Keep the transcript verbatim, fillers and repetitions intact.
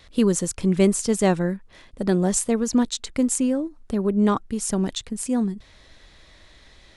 He was as convinced as ever that unless there was much to conceal, there would not be so much concealment.